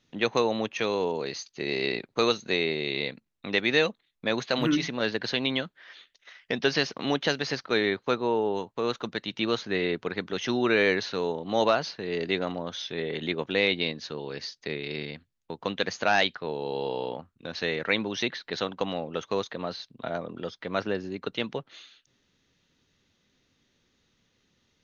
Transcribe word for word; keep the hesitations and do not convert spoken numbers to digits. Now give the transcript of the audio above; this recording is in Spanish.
Yo juego mucho, este, juegos de, de video. Me gusta Ujú. muchísimo desde que soy niño. Entonces, muchas veces que juego juegos competitivos de, por ejemplo, shooters o MOBAs, eh, digamos, eh, League of Legends o este o Counter-Strike o no sé, Rainbow Six, que son como los juegos que más a los que más les dedico tiempo.